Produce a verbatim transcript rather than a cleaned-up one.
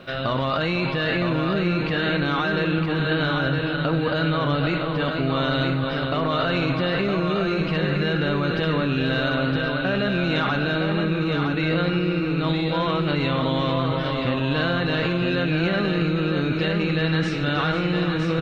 أرأيت إن كان على الهدى أو أمر بالتقوى أرأيت إن كذب وتولى ألم يعلم بأن الله يرى كلا لئن لم ينته لنسفعا